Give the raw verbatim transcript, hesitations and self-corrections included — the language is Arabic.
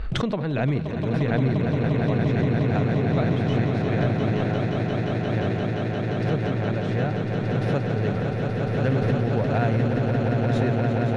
تكون طبعا العميل، يعني لو في عميل تفكر على اشياء تنفذ لما الموضوع عايم